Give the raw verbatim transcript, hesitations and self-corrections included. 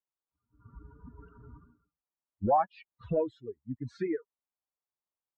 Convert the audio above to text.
Watch closely. You can see it